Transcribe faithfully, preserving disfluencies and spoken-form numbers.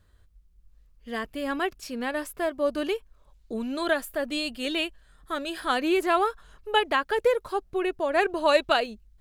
রাতে আমার চেনা রাস্তার বদলে অন্য রাস্তা দিয়ে গেলে আমি হারিয়ে যাওয়া বা ডাকাতের খপ্পরে পড়ার ভয় পাই।